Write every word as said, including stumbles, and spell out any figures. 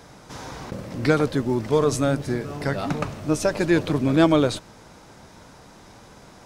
Гледате го отбора, знаете как. Да. Насякъде е трудно, няма лесно.